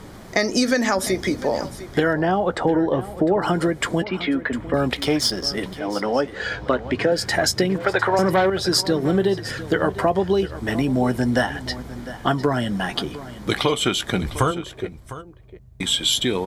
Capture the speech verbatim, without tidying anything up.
and even healthy people. There are now a total of four hundred twenty-two confirmed cases in Illinois, but because testing for the coronavirus is still limited, there are probably many more than that. I'm Brian Mackey. The closest confirmed case is still